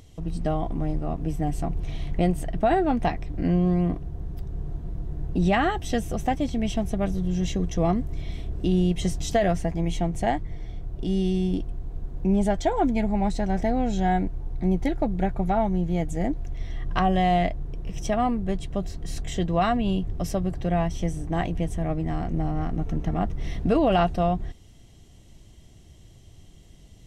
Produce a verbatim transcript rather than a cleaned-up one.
robić do mojego biznesu. Więc powiem Wam tak, ja przez ostatnie trzy miesiące bardzo dużo się uczyłam i przez cztery ostatnie miesiące i nie zaczęłam w nieruchomościach dlatego, że nie tylko brakowało mi wiedzy, ale chciałam być pod skrzydłami osoby, która się zna i wie, co robi na, na, na ten temat. Było lato.